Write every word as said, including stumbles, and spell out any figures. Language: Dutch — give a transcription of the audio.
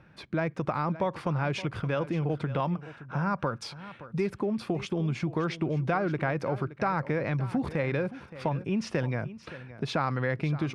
Het blijkt dat de aanpak van huiselijk geweld in Rotterdam hapert. Dit komt volgens de onderzoekers door onduidelijkheid over taken en bevoegdheden van instellingen. De samenwerking tussen